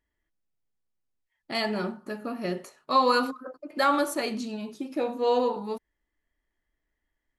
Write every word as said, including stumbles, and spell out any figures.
É, não, tá correto. Ou eu vou ter que dar uma saidinha aqui que eu vou, vou